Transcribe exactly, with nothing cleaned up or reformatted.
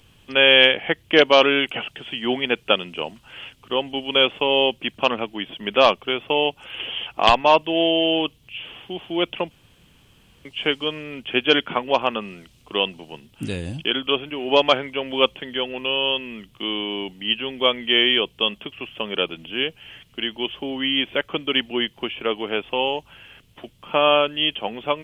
핵 개발을 계속해서 용인했다는 점, 그런 부분에서 비판을 하고 있습니다. 그래서 아마도 추후에 트럼프 정책은 제재를 강화하는 그런 부분. 네. 예를 들어서 이제 오바마 행정부 같은 경우는 그 미중 관계의 어떤 특수성이라든지, 그리고 소위 세컨더리 보이콧이라고 해서 북한이 정상